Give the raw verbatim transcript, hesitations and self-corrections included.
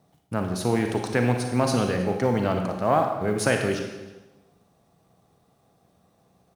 なのでそういう特典もつきますので、ご興味のある方はウェブサイトを